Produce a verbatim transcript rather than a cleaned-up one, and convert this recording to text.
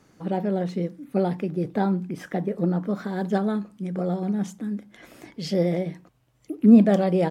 Vravila, že bola, keď je tam, skade ona pochádzala, nebola ona tam, že neberali